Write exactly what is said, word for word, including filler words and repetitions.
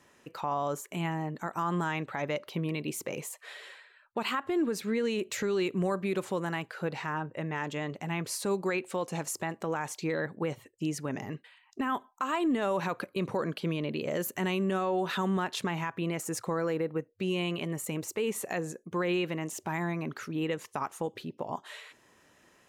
calls and our online private community space. What happened was really, truly more beautiful than I could have imagined, and I'm so grateful to have spent the last year with these women. Now, I know how important community is, and I know how much my happiness is correlated with being in the same space as brave and inspiring and creative, thoughtful people.